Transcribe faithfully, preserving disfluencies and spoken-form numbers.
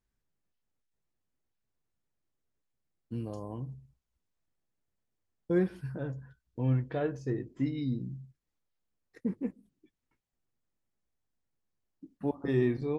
No. Un calcetín. Por eso.